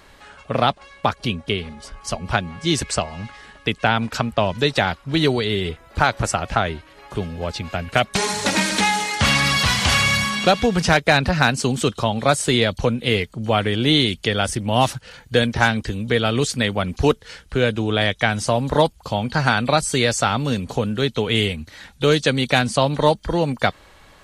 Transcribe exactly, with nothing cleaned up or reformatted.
รับปักกิ่งเกมส์ สองพันยี่สิบสอง ติดตามคำตอบได้จาก วี โอ เอ ภาคภาษาไทยกรุงวอชิงตันครับและผู้บัญชาการทหารสูงสุดของรัสเซียพลเอกวาเลรี่เกลาซิมอฟเดินทางถึงเบลารุสในวันพุธเพื่อดูแลการซ้อมรบของทหารรัสเซีย สามหมื่น คนด้วยตัวเองโดยจะมีการซ้อมรบร่วมกับ